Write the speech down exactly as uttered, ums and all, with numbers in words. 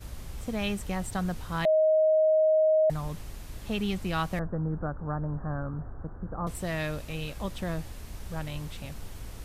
Today's guest on the pod, Arnold. Katie is the author of the new book, Running Home, but she's also a ultra running champion.